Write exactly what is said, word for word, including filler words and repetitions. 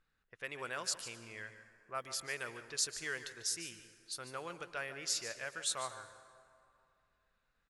If anyone else came near, Labismena would disappear into the sea, so no one but Dionysia ever saw her.